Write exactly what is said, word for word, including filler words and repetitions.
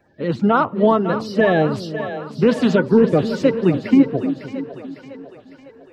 is not one that says this is a group of sickly people.